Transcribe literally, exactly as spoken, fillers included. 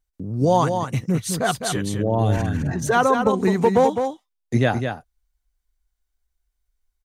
One, One interception. One. Is that Is unbelievable? That unbelievable? Yeah. Yeah.